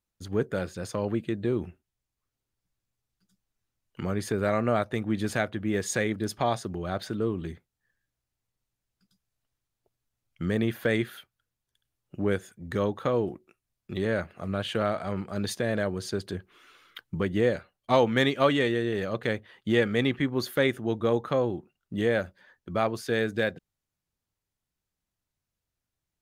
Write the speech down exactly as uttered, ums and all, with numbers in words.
is with us. That's all we could do. Moni says, I don't know. I think we just have to be as saved as possible. Absolutely. Many faith with Go Code. Yeah, I'm not sure I, I understand that with sister. But yeah. Oh, many. Oh, yeah, yeah, yeah, yeah. Okay. Yeah, many people's faith will go cold. Yeah. The Bible says that